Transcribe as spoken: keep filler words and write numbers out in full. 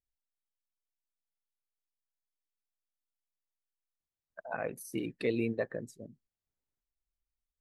Ay, sí, qué linda canción.